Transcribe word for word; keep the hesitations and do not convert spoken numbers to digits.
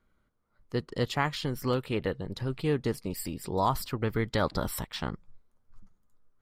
The attraction is located in Tokyo DisneySea's Lost River Delta section.